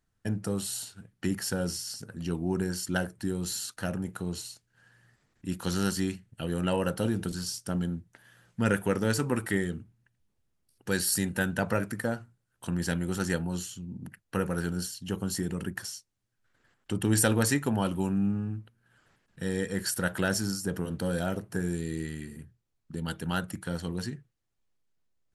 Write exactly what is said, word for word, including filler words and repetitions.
Alimentos, pizzas, yogures, lácteos, cárnicos y cosas así. Había un laboratorio, entonces también me recuerdo eso porque pues sin tanta práctica con mis amigos hacíamos preparaciones yo considero ricas. ¿Tú tuviste algo así como algún eh, extra clases de pronto de arte, de, de matemáticas o algo así?